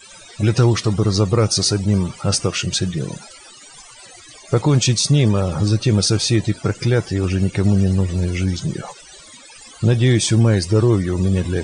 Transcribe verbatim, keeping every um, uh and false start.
для того, чтобы разобраться с одним оставшимся делом. Покончить с ним, а затем и со всей этой проклятой, уже никому не нужной жизнью. Надеюсь, ума и здоровья у меня для